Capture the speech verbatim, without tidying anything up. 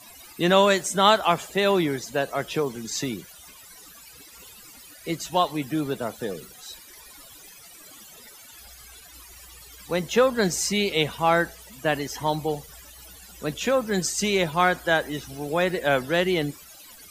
You know, it's not our failures that our children see. It's what we do with our failures. When children see a heart that is humble, when children see a heart that is ready, uh, ready and